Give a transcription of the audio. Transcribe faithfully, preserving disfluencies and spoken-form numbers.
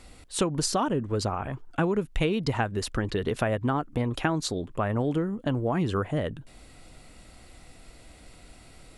So besotted was I, I would have paid to have this printed if I had not been counseled by an older and wiser head.